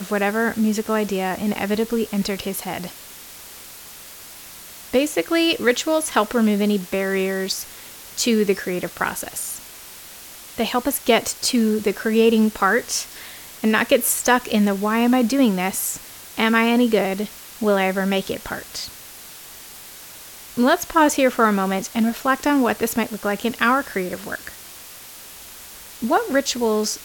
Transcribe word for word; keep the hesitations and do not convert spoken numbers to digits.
whatever musical idea inevitably entered his head. Basically, rituals help remove any barriers to the creative process. They help us get to the creating part and not get stuck in the why am I doing this? Am I any good? Will I ever make it part? Let's pause here for a moment and reflect on what this might look like in our creative work. What rituals